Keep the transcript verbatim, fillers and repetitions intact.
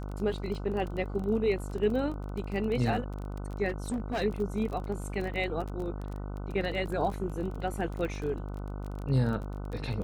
zum Beispiel, ich bin halt in der Kommune jetzt drinne, die kennen mich ja. alle, die halt super inklusiv, auch das ist generell ein Ort, wo die generell sehr offen sind und das ist halt voll schön. Ja, das kann ich mir